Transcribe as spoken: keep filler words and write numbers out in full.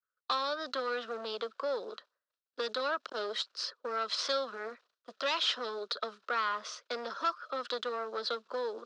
All the doors were made of gold. The doorposts were of silver, the thresholds of brass, and the hook of the door was of gold.